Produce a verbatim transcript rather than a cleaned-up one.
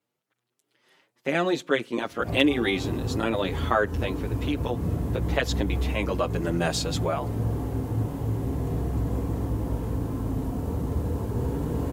Families breaking up for any reason is not only a hard thing for the people, but pets can be tangled up in the mess as well.